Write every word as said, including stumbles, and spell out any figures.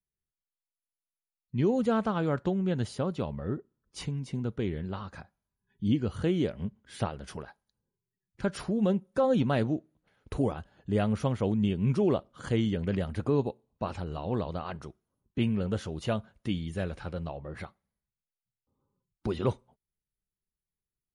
牛家大院东面的小角门轻轻的被人拉开，一个黑影闪了出来。他出门刚一迈步，突然两双手拧住了黑影的两只胳膊，把他牢牢的按住，冰冷的手枪抵在了他的脑门上。不许动！